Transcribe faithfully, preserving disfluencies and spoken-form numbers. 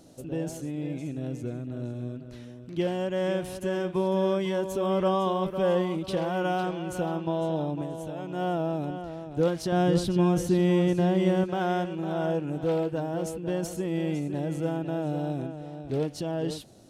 به سینه زنم. گرفته بوی تو را پیکرم تمام تنم، دو چشم و سینه من هر دو دست به سینه زنم، دو چشم